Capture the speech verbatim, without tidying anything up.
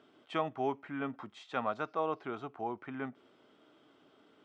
특정 보호필름 붙이자마자 떨어뜨려서 보호필름